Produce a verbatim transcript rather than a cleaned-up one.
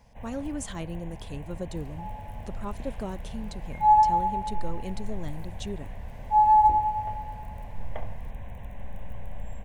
While he was hiding in the cave of Adullam, the prophet of God came to him, telling him to go into the land of Judah.